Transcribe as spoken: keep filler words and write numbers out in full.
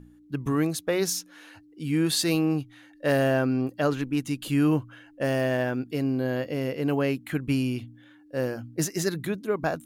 the brewing space, using um, L G B T Q um, in uh, in a way could be. Uh, is is it a good or a bad